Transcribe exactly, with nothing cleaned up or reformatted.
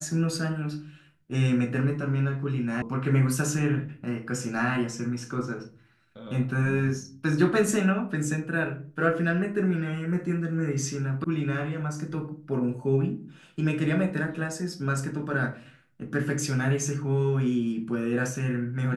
hace unos años eh, meterme también a culinaria, porque me gusta hacer, eh, cocinar y hacer mis cosas. Ah, Entonces, pues yo pensé, ¿no? Pensé entrar, pero al final me terminé metiendo en medicina culinaria más que todo por un hobby y me quería meter a clases más que todo para eh, perfeccionar ese hobby y poder hacer mejor